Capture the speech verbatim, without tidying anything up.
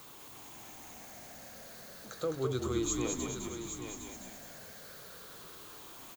Кто будет выяснять?